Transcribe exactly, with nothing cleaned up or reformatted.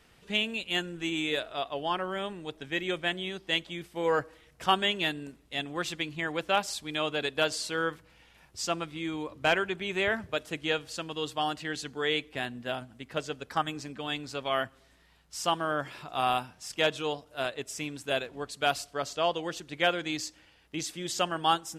Ping in the uh, Awana room with the video venue, thank you for coming and, and worshiping here with us. We know that it does serve some of you better to be there, but to give some of those volunteers a break, and uh, because of the comings and goings of our summer uh, schedule, uh, it seems that it works best for us to all to worship together these, these few summer months.